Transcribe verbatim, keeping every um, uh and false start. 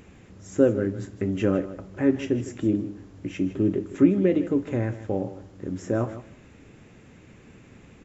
Servants enjoyed a pension scheme which included free medical care for themselves